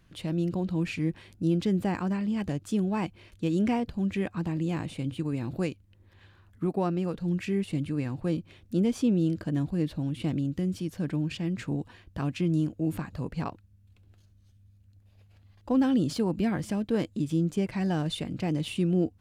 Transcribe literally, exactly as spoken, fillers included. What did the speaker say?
全民公投时，您正在澳大利亚的境外，也应该通知澳大利亚选举委员会。如果没有通知选举委员会，您的姓名可能会从选民登记册中删除，导致您无法投票。工党领袖比尔·肖顿已经揭开了选战的序幕。